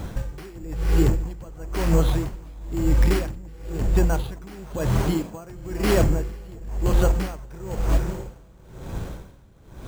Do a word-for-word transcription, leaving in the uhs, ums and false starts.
Не по закону жить и грех, все наши глупости, порывы ревности ложат нас в гроб.